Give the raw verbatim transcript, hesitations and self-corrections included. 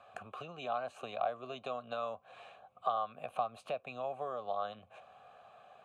completely honestly, I really don't know um, if I'm stepping over a line.